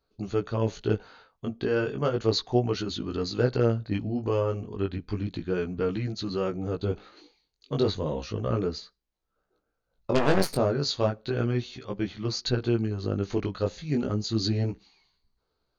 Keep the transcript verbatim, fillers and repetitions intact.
verkaufte und der immer etwas Komisches über das Wetter, die U-Bahn oder die Politiker in Berlin zu sagen hatte, und das war auch schon alles. Aber eines Tages fragte er mich, ob ich Lust hätte, mir seine Fotografien anzusehen,